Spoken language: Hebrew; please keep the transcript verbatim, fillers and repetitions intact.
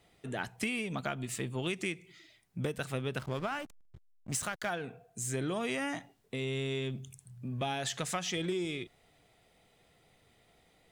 לדעתי, מכבי פייבוריטית, בטח ובטח בבית. משחק קל זה לא יהיה. בהשקפה שלי...